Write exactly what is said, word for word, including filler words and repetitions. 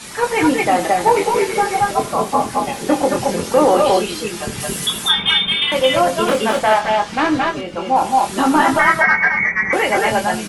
カフェみたいなどこどこすごい美味しいんだったけど行ったなんだけれども名前がどれが何だったの